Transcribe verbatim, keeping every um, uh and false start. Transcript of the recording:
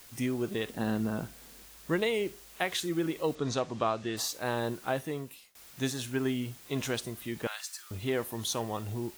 deal with it. And uh, Renee actually really opens up about this, and I think this is really interesting for you guys to hear from someone who